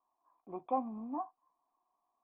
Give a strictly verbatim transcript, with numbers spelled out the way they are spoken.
Les canines